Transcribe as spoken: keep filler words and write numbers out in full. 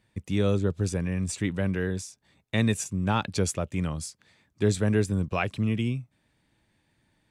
Tios represented in street vendors. And it's not just Latinos. There's vendors in the Black community.